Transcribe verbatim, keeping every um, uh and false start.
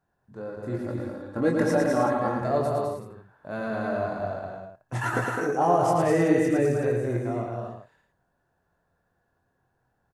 ده لطيف ألف. طب انت ثانية واحدة، انت اصلا اه اه اسمها ايه، اسمها ايه، نسيت. اه اه